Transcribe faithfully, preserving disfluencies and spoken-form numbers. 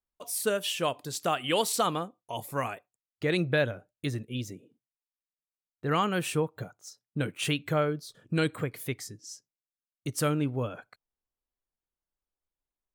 Surf Shop to start your summer off right. Getting better isn't easy. There are no shortcuts, no cheat codes, no quick fixes. It's only work.